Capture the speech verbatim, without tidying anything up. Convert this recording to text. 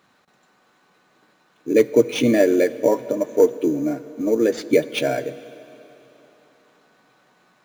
Le coccinelle portano fortuna, non le schiacciare.